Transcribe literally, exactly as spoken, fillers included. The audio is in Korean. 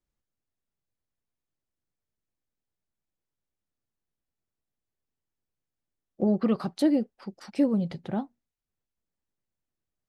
오, 그래, 갑자기 구, 국회의원이 됐더라?